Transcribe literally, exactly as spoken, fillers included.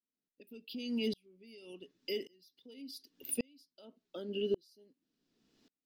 If a king is revealed, it is placed face up under the center.